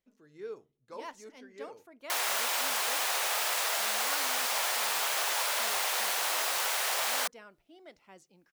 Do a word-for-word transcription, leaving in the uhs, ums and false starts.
For you. Go yes, future you. Yes, and don't forget that if you wait, and now you're down payment has increased.